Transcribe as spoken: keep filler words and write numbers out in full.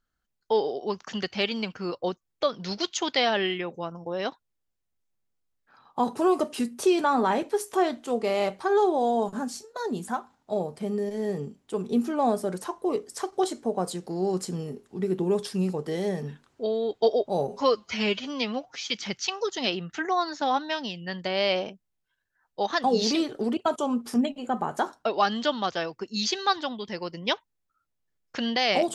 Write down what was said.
어, 어, 근데 대리님 그 어떤, 누구 초대하려고 하는 거예요? 아, 그러니까 뷰티랑 라이프스타일 쪽에 팔로워 한 십만 이상? 어, 되는 좀 인플루언서를 찾고, 찾고 싶어가지고 지금 우리가 노력 중이거든. 오, 어, 어, 어, 그 대리님 혹시 제 친구 중에 인플루언서 한 명이 있는데, 어, 한 어, 이십, 우리, 우리가 좀 분위기가 맞아? 어, 완전 맞아요. 그 이십만 정도 되거든요? 근데 어,